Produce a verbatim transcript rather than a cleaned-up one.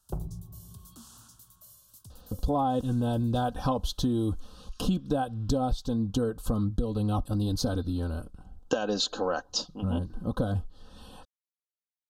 applied, and then that helps to keep that dust and dirt from building up on the inside of the unit. That is correct. Mm-hmm. Right. Okay.